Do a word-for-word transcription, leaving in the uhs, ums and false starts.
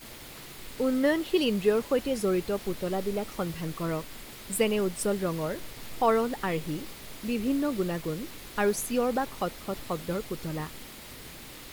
উন্নয়নশীল ইন্দ্ৰিয়ৰ সৈতে জড়িত পুতলাবিলাক সন্ধান কৰক, যেনে উজ্জ্বল ৰঙৰ, সৰল আৰ্হি, বিভিন্ন গুণাগুণ আৰু চিঞৰ বা খটখট শব্দৰ পুতলা।